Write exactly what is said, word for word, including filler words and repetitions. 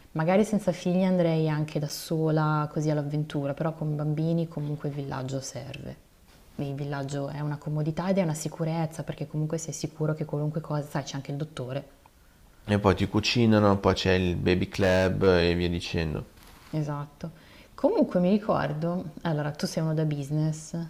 Magari senza figli andrei anche da sola così all'avventura, però con bambini comunque il villaggio serve. Il villaggio è una comodità ed è una sicurezza, perché comunque sei sicuro che qualunque cosa, sai, c'è anche il dottore. E poi ti cucinano, poi c'è il baby club e via dicendo. Esatto. Comunque mi ricordo, allora tu sei uno da business,